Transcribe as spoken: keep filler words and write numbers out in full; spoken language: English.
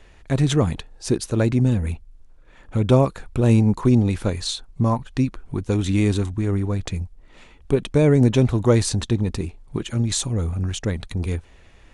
At his right sits the Lady Mary, her dark, plain, queenly face marked deep with those years of weary waiting, but bearing the gentle grace and dignity which only sorrow and restraint can give.